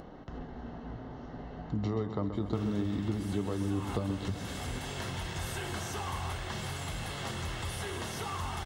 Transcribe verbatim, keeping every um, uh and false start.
Джой, компьютерные игры, где воюют танки.